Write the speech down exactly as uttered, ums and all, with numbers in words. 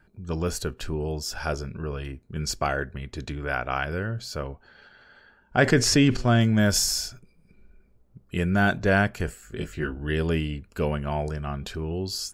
the list of tools hasn't really inspired me to do that either. So I could see playing this in that deck if if you're really going all in on tools.